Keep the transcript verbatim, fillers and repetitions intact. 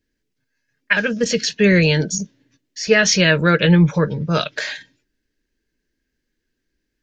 Out of this experience, Xia Xia wrote an important book.